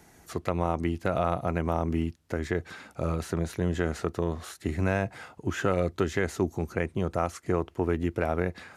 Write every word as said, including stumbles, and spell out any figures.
co tam má být a, a nemá být, takže uh, si myslím, že se to stihne. Už uh, to, že jsou konkrétní otázky a odpovědi právě